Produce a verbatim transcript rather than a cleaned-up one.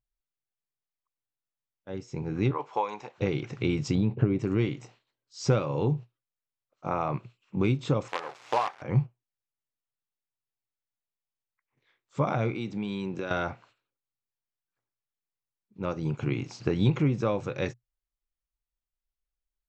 I think zero point eight is increase rate. So, um, which of five? Five, it means uh, not increase. The increase of S